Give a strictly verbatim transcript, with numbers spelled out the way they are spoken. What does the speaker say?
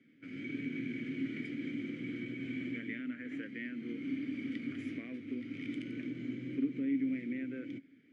Galeana recebendo asfalto, fruto aí de uma emenda